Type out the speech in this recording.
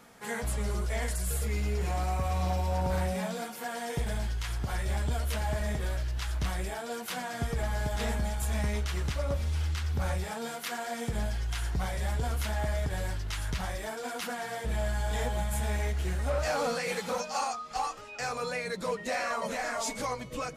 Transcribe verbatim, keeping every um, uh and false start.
Got to ecstasy, oh. My elevator, my elevator, my elevator. Let me take you up. My elevator, my elevator, my elevator. Let me take you up. Elevator go up, up. Elevator go down, down. She call me plug